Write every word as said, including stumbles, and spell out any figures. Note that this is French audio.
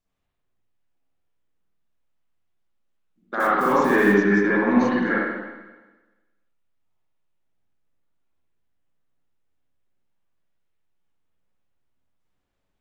D'accord, c'est c'est- c'est vraiment super.